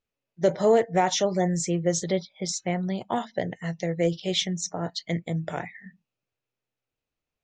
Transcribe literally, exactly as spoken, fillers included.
The poet Vachel Lindsay visited his family often at their vacation spot in Empire.